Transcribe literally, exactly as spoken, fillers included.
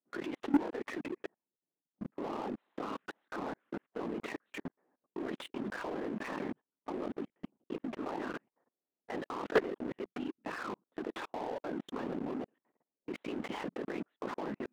Pretty similar to the broad, soft scarf with filmy texture, rich in color and pattern, a lovely thing even to my eye, and offered it with a deep bow to the tall and smiling woman who seemed to head the ranks before him.